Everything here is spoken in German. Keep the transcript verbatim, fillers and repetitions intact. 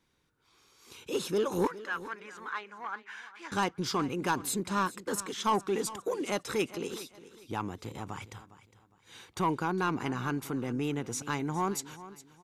Ich will runter von diesem Einhorn. Wir reiten schon den ganzen Tag. Das Geschaukel ist unerträglich, jammerte er weiter. Tonka nahm eine Hand von der Mähne des Einhorns